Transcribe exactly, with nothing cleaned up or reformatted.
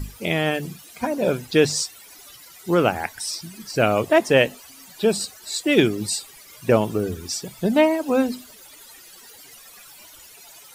and kind of just relax. So that's it. Just snooze, don't lose. And that was